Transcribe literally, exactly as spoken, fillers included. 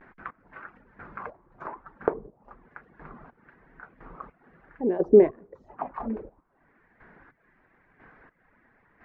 And that's Max.